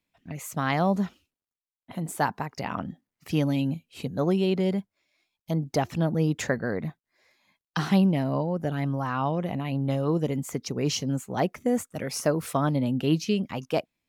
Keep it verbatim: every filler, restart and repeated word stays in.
I smiled and sat back down, feeling humiliated and definitely triggered. I know that I'm loud, and I know that in situations like this that are so fun and engaging, I get